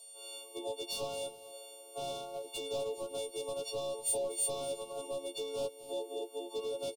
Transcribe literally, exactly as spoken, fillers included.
forty-five, and I'm gonna do it.